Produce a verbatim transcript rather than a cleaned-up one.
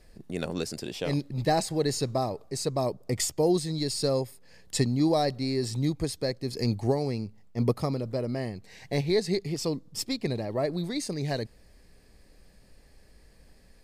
you know, listen to the show. And that's what it's about. It's about exposing yourself to new ideas, new perspectives, and growing and becoming a better man. And here's, here, so speaking of that, right, we recently had a